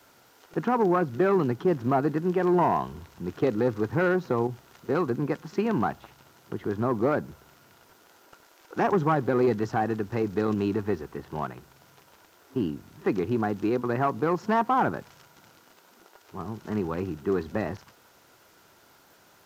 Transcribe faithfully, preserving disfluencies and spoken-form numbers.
The trouble was Bill and the kid's mother didn't get along, and the kid lived with her, so Bill didn't get to see him much, which was no good. That was why Billy had decided to pay Bill Meade a visit this morning. He figured he might be able to help Bill snap out of it. Well, anyway, he'd do his best.